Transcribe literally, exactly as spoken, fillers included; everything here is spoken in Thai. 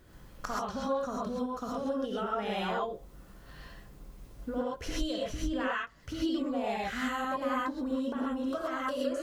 ขอโทษขอโทษขอโทษกี่รอบแล้วรถพี่พี่รักพี่ดูแลพาไปล้างทุกวีบางวีก็ล้างเอง